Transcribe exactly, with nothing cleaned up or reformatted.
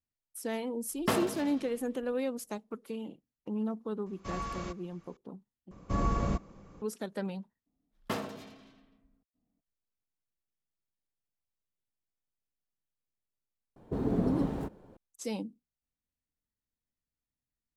Suen- sí, sí, suena interesante. Lo voy a buscar porque no puedo ubicar todavía un poco. Buscar también. Ujú. Sí.